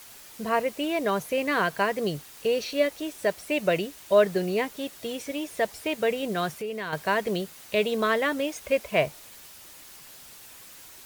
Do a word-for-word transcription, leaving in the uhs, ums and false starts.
भारतीय नौसेना अकादमी एशिया की सबसे बड़ी और दुनिया की तीसरी सबसे बड़ी नौसेना अकादमी एड़िमाला में स्थित है।